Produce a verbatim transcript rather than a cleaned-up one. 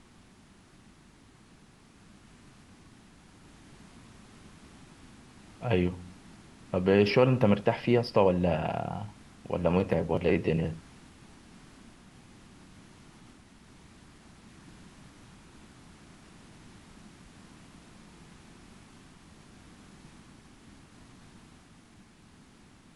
ايوه. طب الشغل انت مرتاح فيه يا اسطى ولا ولا متعب ولا ايه الدنيا؟